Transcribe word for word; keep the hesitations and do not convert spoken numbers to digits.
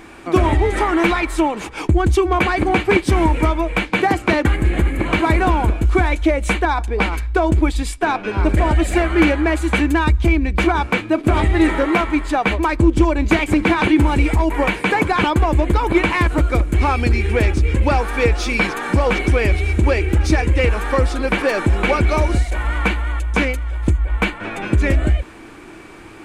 Who's turning lights on? One, two, my mic gon' preach on, brother. That's that right on. Crackhead, stop it. Dope pushers, stop it. The father sent me a message and I came to drop it. The prophet is to love each other. Michael Jordan, Jackson, Copy Money, Oprah. They got a mother. Go get Africa. Harmony Griggs, welfare cheese, rose cribs. Wait, check data first and the fifth. What goes? Ten, ten.